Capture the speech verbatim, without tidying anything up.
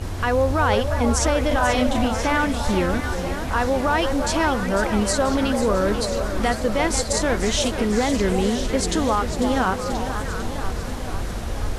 I will write and say that I am to be found here. I will write and tell her in so many words that the best service she can render me is to lock me up.